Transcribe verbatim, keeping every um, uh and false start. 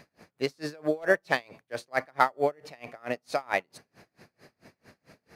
This is a water tank, just like a hot water tank on its side. It's